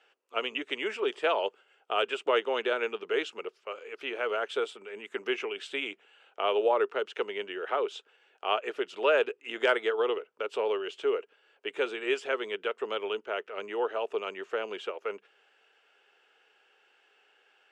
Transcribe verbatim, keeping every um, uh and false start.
I mean, you can usually tell uh, just by going down into the basement if uh, if you have access and, and you can visually see uh, the water pipes coming into your house. Uh, if it's lead, you got to get rid of it. That's all there is to it, because it is having a detrimental impact on your health and on your family's health. And